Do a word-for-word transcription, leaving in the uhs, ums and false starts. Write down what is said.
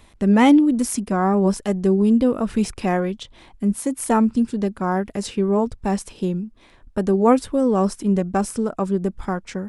The man with the cigar was at the window of his carriage and said something to the guard as he rolled past him, but the words were lost in the bustle of the departure.